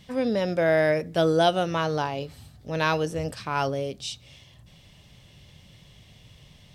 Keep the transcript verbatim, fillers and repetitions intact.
I remember the love of my life when I was in college.